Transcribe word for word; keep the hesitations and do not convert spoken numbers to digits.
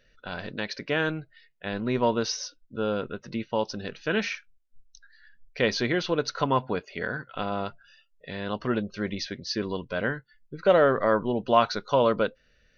uh, hit next again, and leave all this the, the, the defaults and hit finish. Okay, so here's what it's come up with here. Uh, and I'll put it in three D so we can see it a little better. We've got our, our little blocks of color, but